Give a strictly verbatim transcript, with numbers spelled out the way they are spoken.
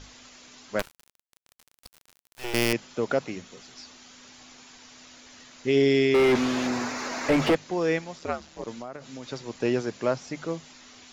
Bueno, te toca a ti entonces. Eh, ¿En qué podemos transformar muchas botellas de plástico